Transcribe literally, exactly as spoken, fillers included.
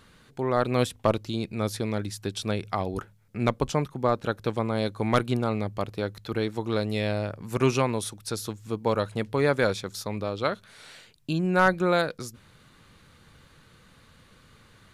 Popularność partii nacjonalistycznej A U R. Na początku była traktowana jako marginalna partia, której w ogóle nie wróżono sukcesów w wyborach, nie pojawiała się w sondażach i nagle